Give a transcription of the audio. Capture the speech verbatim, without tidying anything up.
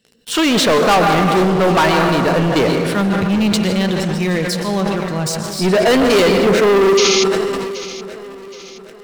岁首到年终都满有你的恩典。From the beginning to the end of the year, it's full of your blessings. 你的恩典就是